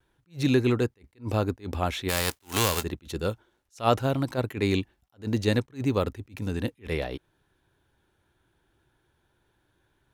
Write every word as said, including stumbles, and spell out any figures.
ഈ ജില്ലകളുടെ തെക്കൻ ഭാഗത്തെ ഭാഷയായ തുളു അവതരിപ്പിച്ചത് സാധാരണക്കാർക്കിടയിൽ അതിന്റെ ജനപ്രീതി വർദ്ധിപ്പിക്കുന്നതിന് ഇടയായി.